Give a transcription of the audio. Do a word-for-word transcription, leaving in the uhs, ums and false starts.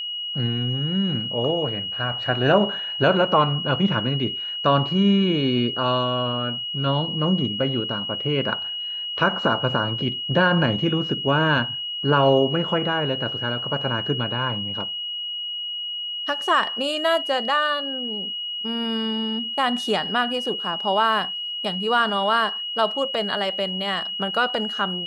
อืมโอ้เห็นภาพชัดเลยแล้วแล้วแล้วตอนเออพี่ถามนิดนึงดิตอนที่เอ่อน้องน้องหญิงไปอยู่ต่างประเทศอะทักษะภาษาอังกฤษด้านไหนที่รู้สึกว่าเราไม่ค่อยได้เลยแต่สุดท้ายเราก็พัฒนาขึ้นมาได้ไหมครับทักษะนี่น่าจะด้านอืมการเขียนมากที่สุดค่ะเพราะว่าอย่างที่ว่าเนาะว่าเราพูดเป็นอะไรเป็นเนี่ยมันก็เป็นคำ